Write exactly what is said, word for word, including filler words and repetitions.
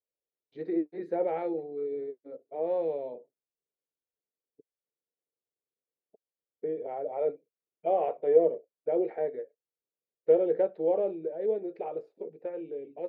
جي تي اي سبعة و اه في- على على اه على الطياره ده اول حاجه. الطياره اللي كانت ورا ال- ايوه نطلع على السطوح بتاع ال- القصر.